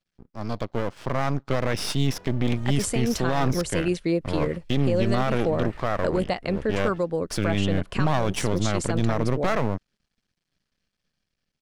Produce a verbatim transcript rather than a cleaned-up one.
Оно такое франко-российско-бельгийское, исландское. Фильм Динары Друкаровой. Я, к сожалению, мало чего знаю про Динару Друкарову.